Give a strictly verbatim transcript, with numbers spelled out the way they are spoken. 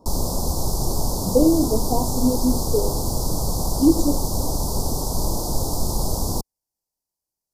There the fascinating story. Each of